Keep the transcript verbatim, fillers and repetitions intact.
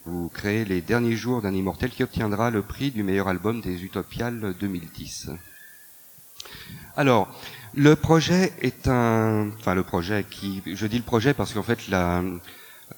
Vous créez Les Derniers Jours d'un Immortel qui obtiendra le prix du meilleur album des Utopiales deux mille dix. Alors, le projet est un... Enfin, le projet qui... Je dis le projet parce qu'en fait, la...